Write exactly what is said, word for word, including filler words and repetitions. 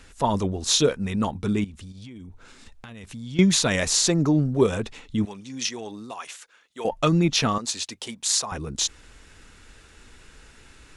Father will certainly not believe you. And if you say a single word, you will lose your life. Your only chance is to keep silence.